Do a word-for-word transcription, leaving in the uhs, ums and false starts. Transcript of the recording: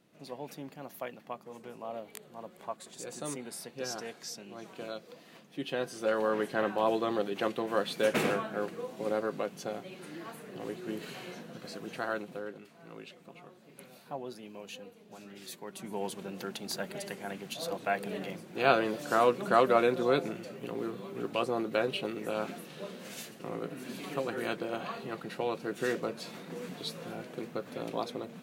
Was the whole team kind of fighting the puck a little bit? A lot of a lot of pucks just yeah, didn't some, seem to stick yeah, to sticks. And like uh, a few chances there where we kind of bobbled them or they jumped over our stick or, or whatever. But uh, you know, we, we, like I said, we tried hard in the third and you know, we just fell short. How was the emotion when you scored two goals within thirteen seconds to kind of get yourself back in the game? Yeah, I mean, the crowd crowd got into it, and you know we were, we were buzzing on the bench, and uh, you know, it felt like we had uh, you know control of the third period, but just uh, couldn't put uh, the last one in.